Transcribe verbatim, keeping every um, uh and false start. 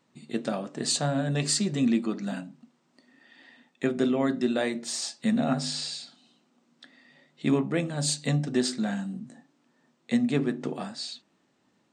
it out is an exceedingly good land. If the Lord delights in us, He will bring us into this land and give it to us.